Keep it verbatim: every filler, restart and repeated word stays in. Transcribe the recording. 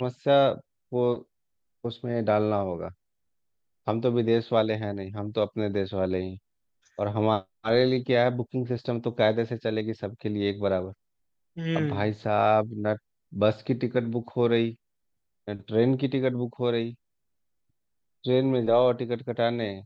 समस्या वो उसमें डालना होगा। हम तो विदेश वाले हैं नहीं, हम तो अपने देश वाले ही। और हमारे लिए क्या है, बुकिंग सिस्टम तो कायदे से चलेगी सबके लिए एक बराबर। अब हम्म। भाई साहब, न बस की टिकट बुक हो रही, न ट्रेन की टिकट बुक हो रही। ट्रेन में जाओ टिकट कटाने,